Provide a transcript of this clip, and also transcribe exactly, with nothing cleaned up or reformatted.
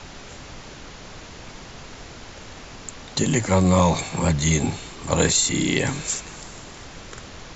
телеканал один россия.